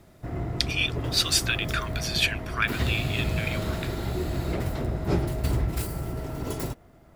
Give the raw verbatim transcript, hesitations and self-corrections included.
He also studied composition privately in New York.